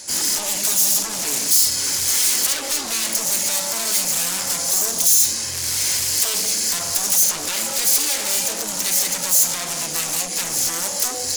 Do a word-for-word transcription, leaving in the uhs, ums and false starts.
São coisas ruins. Eu também aproveitar para lembrar a todos, que, a todos também, que fui eleita como prefeita da cidade de Belém pelo voto